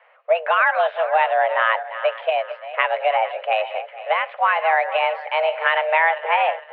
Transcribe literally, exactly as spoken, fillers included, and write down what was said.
regardless of whether or not the kids have a good education. That's why they're against any kind of merit pay.